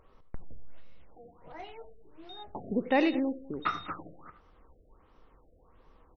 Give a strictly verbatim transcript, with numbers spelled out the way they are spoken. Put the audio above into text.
Виталий Гнатюк.